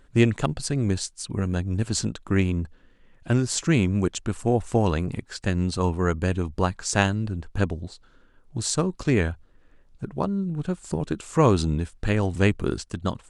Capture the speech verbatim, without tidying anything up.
The encompassing mists were a magnificent green, and the stream, which before falling extends over a bed of black sand and pebbles, was so clear that one would have thought it frozen if pale vapours did not